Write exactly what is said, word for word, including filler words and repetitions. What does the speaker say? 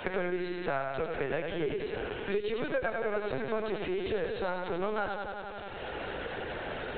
ciò che la Chiesa, ricevuta la rivelazione pontificia santo non ha